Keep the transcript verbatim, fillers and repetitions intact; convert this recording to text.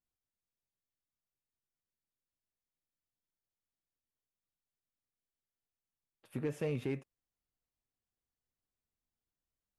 Tu fica sem jeito.